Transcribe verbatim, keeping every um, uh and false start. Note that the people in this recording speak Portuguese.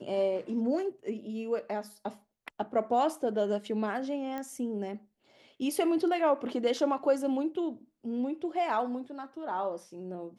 É, e muito, e a, a, a proposta da, da filmagem é assim, né? E isso é muito legal, porque deixa uma coisa muito, muito real, muito natural, assim, no,